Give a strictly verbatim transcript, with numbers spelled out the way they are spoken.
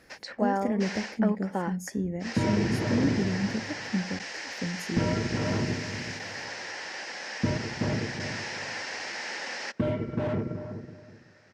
Oltre alle tecniche offensive, sono disponibili anche tecniche offensive.